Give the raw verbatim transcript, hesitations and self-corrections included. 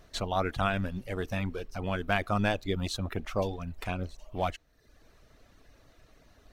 It's a lot of time and everything, but I wanted back on that to give me some control and kind of watch